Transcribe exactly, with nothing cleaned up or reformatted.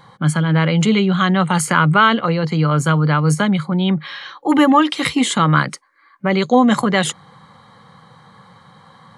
مثلا در انجیل یوحنا فصل اول آیات یازده و دوازده میخونیم او به ملک خویش آمد ولی قوم خودش